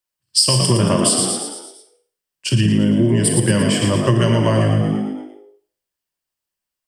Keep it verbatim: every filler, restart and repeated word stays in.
Software House, czyli my głównie skupiamy się na programowaniu,